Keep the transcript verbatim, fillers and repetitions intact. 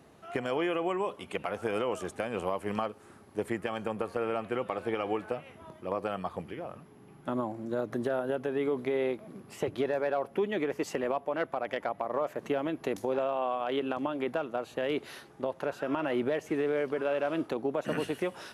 que me voy y revuelvo, y que parece de luego, si este año se va a firmar definitivamente a un tercer delantero, parece que la vuelta la va a tener más complicada, ¿no? No, no, ya, ya, ya te digo que se quiere ver a Ortuño, quiere decir, se le va a poner para que Caparrós efectivamente pueda ahí en la manga y tal, darse ahí dos, tres semanas y ver si debe, verdaderamente ocupa esa posición,